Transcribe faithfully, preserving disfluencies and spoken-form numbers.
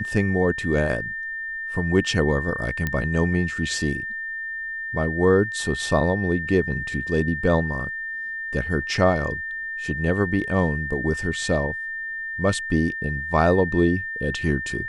thing more to add, from which, however, I can by no means recede. My word so solemnly given to Lady Belmont, that her child should never be owned but with herself, must be inviolably adhered to.